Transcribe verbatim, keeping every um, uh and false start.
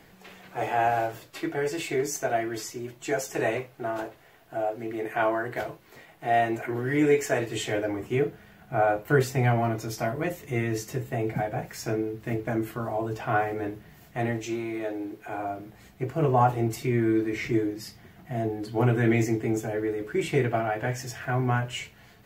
I have two pairs of shoes that I received just today, not uh, maybe an hour ago, and I'm really excited to share them with you. Uh, first thing I wanted to start with is to thank Ibex and thank them for all the time and energy, and um, they put a lot into the shoes. And one of the amazing things that I really appreciate about Ibex is how much